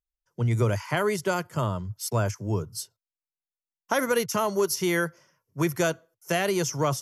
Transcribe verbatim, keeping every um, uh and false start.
when you go to harrys.com slash woods. Hi, everybody. Tom Woods here. We've got Thaddeus Russell